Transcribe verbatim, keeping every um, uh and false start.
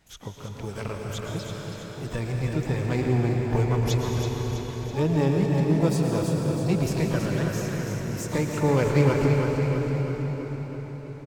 asko kantu ederra dauzkaz, eta egin ditute mairu poema musikaz. Lehen nik nungo zidaz, ni bizkaitarra naiz, bizkaiko herri bat.